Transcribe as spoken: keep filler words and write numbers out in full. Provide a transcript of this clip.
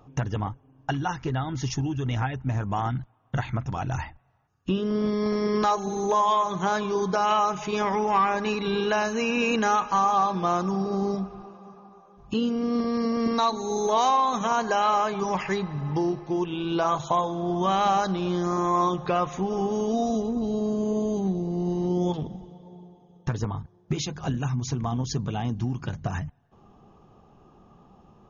तर्जमा, अल्लाह के नाम से शुरू जो निहायत मेहरबान रहमत वाला है। इन्नल्लाह युदाफिउ अनिल्लज़ीना आमनू इन्नल्लाह ला युहिब्बु कुल्ला खव्वानिन कफूर। तर्जमा, बेशक अल्लाह मुसलमानों से बलाएं दूर करता है